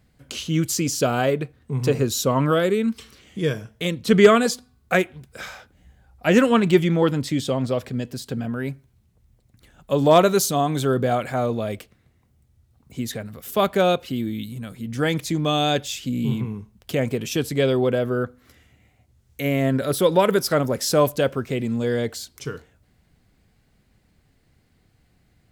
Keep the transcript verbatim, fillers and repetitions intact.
cutesy side mm-hmm. to his songwriting. Yeah. And to be honest, I I didn't want to give you more than two songs off Commit This to Memory. A lot of the songs are about how, like, he's kind of a fuck up. He, you know, he drank too much. He mm-hmm. can't get his shit together, whatever. And uh, so a lot of it's kind of like self-deprecating lyrics. Sure.